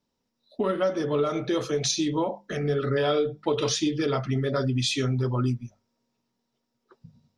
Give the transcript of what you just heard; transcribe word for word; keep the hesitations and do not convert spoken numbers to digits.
Juega de volante ofensivo en el Real Potosí de la Primera División de Bolivia.